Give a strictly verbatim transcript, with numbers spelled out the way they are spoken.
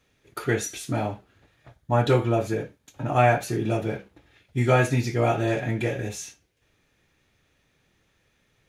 crisp smell. My dog loves it and I absolutely love it. You guys need to go out there and get this.